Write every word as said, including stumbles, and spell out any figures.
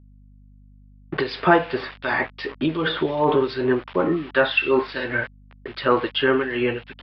Despite this fact, Eberswalde was an important industrial center until the German reunification.